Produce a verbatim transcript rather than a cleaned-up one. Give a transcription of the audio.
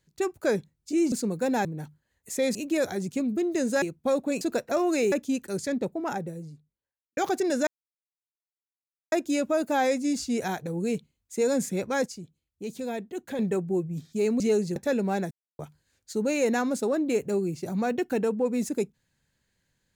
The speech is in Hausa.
tufka ji su magana na sai igiyar a jikin bindin zaki farkon suka ɗaure zaki ƙarshen ta kuma a daji. Lokacin da zaki ya farka ya ji shi a ɗaure sai ransa ya ɓaci ya kira dukkan dabbobi ya yi musu ta lumana su bayyana masa wanda ya ɗaure shi amma duka dabbobi suka